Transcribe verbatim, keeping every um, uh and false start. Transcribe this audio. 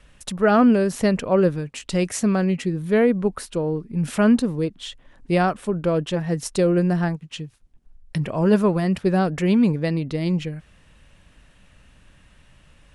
Mister Brownlow sent Oliver to take some money to the very bookstall in front of which the Artful Dodger had stolen the handkerchief, and Oliver went without dreaming of any danger.